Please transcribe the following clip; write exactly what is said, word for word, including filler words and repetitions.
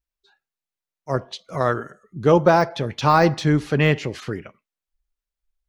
are, are go back to, are tied to financial freedom.